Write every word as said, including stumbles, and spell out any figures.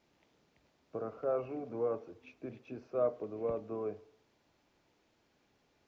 прохожу двадцать четыре часа под водой